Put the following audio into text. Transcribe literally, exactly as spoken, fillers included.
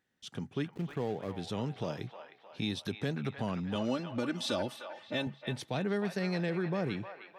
complete control of his own play. He is dependent upon no one but himself, and in spite of everything and everybody,